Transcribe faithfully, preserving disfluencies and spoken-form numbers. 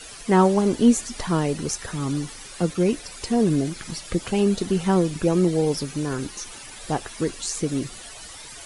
Now when Eastertide was come, a great tournament was proclaimed to be held beyond the walls of Nantes, that rich city.